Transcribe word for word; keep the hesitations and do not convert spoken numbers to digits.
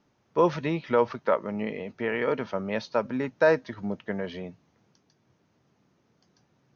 Bovendien geloof ik dat we nu een periode van meer stabiliteit tegemoet kunnen zien.